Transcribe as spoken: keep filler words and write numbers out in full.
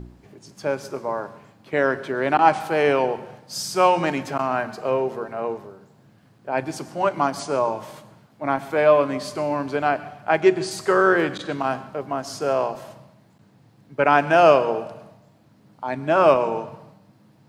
It's a test of our character. And I fail so many times over and over. I disappoint myself when I fail in these storms, and I, I get discouraged in my, of myself. But I know, I know